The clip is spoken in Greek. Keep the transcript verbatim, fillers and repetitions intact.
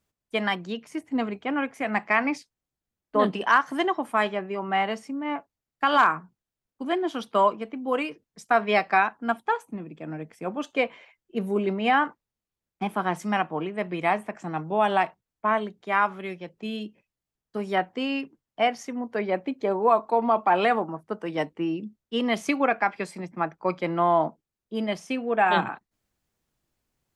και να αγγίξεις την νευρική ανορεξία. Να κάνεις το ναι. ότι αχ, δεν έχω φάει για δύο μέρες, είμαι καλά. Που δεν είναι σωστό, γιατί μπορεί σταδιακά να φτάσει στην νευρική ανορεξία. Όπως και η βουλημία, έφαγα σήμερα πολύ, δεν πειράζει, θα ξαναμπω, αλλά πάλι και αύριο, γιατί το γιατί, Έρση μου, το γιατί και εγώ ακόμα παλεύω με αυτό το γιατί, είναι σίγουρα κάποιο συναισθηματικό κενό, είναι σίγουρα... Ναι.